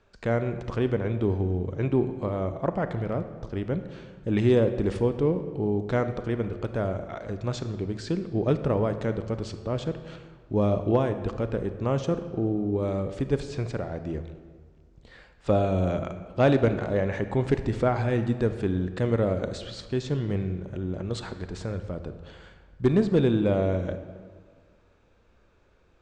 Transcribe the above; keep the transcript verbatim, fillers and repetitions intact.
كان تقريبا عنده عنده أربع كاميرات تقريبا، اللي هي تليفوتو، وكان تقريبا دقتها اثناشر ميجا بكسل، والترا وايد كان دقتها ستاشر، ووايد دقتها اثناشر، وفي ديبث سنسر عادية. فغالبا يعني حيكون في ارتفاع هائل جدا في الكاميرا سبيسيفيكيشن من النسخة حقت السنة اللي فاتت. بالنسبة لل